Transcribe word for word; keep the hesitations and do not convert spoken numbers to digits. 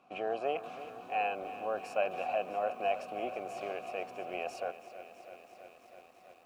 New Jersey, and we're excited to head north next week and see what it takes to be a surfer.